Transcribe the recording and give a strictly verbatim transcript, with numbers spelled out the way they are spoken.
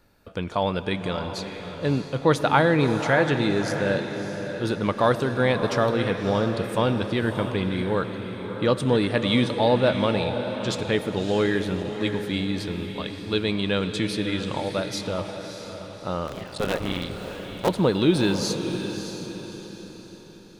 and calling the big guns. And of course, the irony and the tragedy is that, was it the MacArthur grant that Charlie had won to fund the theater company in New York? He ultimately had to use all of that money just to pay for the lawyers and legal fees and like living, you know, in two cities and all that stuff, uh, so that he ultimately loses